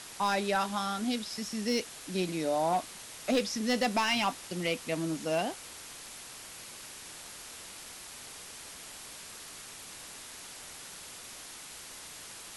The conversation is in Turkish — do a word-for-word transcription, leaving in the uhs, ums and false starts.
Ayyahan hepsi size geliyor. Hepsinde de ben yaptım reklamınızı.